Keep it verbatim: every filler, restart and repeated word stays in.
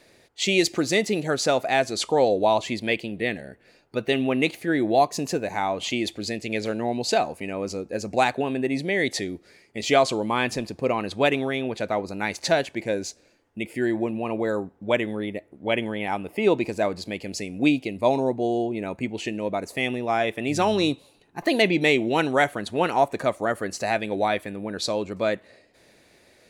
She is presenting herself as a Skrull while she's making dinner. But then when Nick Fury walks into the house, she is presenting as her normal self, you know, as a as a black woman that he's married to. And she also reminds him to put on his wedding ring, which I thought was a nice touch because Nick Fury wouldn't want to wear a wedding ring, wedding ring out in the field because that would just make him seem weak and vulnerable. You know, people shouldn't know about his family life. And he's only, I think maybe made one reference, one off-the-cuff reference to having a wife in The Winter Soldier. But